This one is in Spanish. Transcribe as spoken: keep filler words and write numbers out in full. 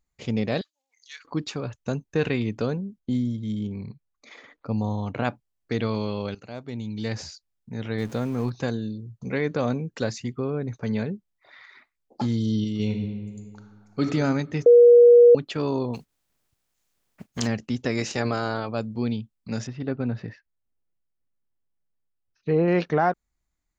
En general, yo escucho bastante reggaetón y como rap, pero el rap en inglés. El reggaetón me gusta el reggaetón clásico en español y últimamente escucho mucho un artista que se llama Bad Bunny. No sé si lo conoces. Sí, claro.